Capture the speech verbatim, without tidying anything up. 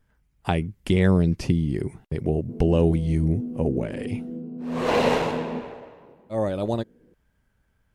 I guarantee you it will blow you away. All right, I want to